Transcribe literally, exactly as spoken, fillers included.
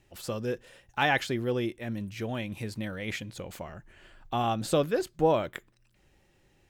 So that I actually really am enjoying his narration so far. Um, so this book,